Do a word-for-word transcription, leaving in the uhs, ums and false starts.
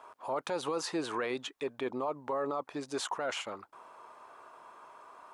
Hot as was his rage, it did not burn up his discretion.